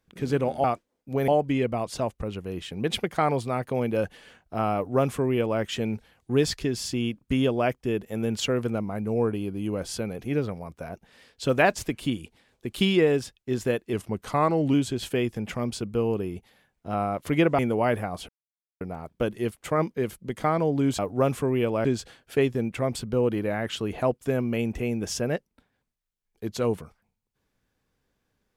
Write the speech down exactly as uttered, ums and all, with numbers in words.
because it'll all, when all be about self-preservation. Mitch McConnell's not going to uh, run for re-election, risk his seat, be elected, and then serve in the minority of the U S Senate. He doesn't want that. So that's the key. The key is is that if McConnell loses faith in Trump's ability, uh, forget about being in the White House or not, but if Trump, if McConnell loses uh, run for re-election, his faith in Trump's ability to actually help them maintain the Senate, it's over.